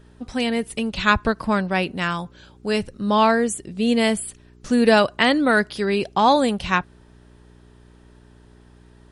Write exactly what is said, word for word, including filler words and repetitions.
planets in Capricorn right now, with Mars, Venus, Pluto, and Mercury all in Capricorn.